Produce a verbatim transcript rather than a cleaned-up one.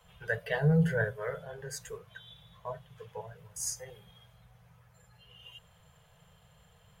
The camel-driver understood what the boy was saying.